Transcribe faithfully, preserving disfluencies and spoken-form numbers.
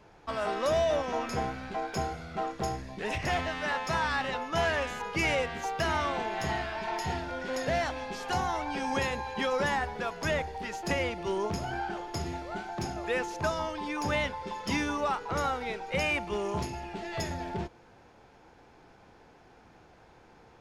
All alone. Everybody must get stoned. They'll stone you when you're at the breakfast table. They'll stone you when you are young and able.